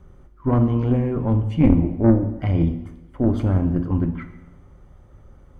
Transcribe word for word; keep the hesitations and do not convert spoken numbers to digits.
Running low on fuel, all eight force landed on the ground.